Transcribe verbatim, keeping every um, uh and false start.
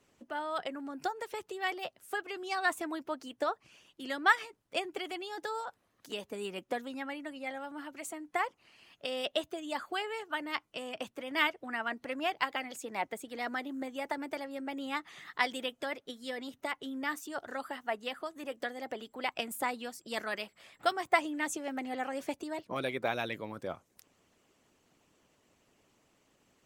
participado en un montón de festivales, fue premiado hace muy poquito, y lo más entretenido de todo, que este director viñamarino, que ya lo vamos a presentar, eh, este día jueves van a eh, estrenar una avant premiere acá en el Cinearte, así que le vamos a dar inmediatamente la bienvenida al director y guionista Ignacio Rojas Vallejos, director de la película Ensayos y Errores. ¿Cómo estás, Ignacio? Bienvenido a la Radio Festival. Hola, ¿qué tal, Ale? ¿Cómo te va?